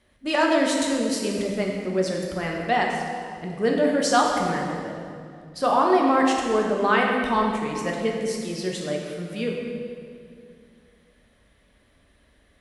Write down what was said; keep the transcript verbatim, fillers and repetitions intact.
The others, too, seemed to think the wizard's plan the best, and Glinda herself commanded it. So on they marched toward the line of palm trees that hid the Skeezers' lake from view.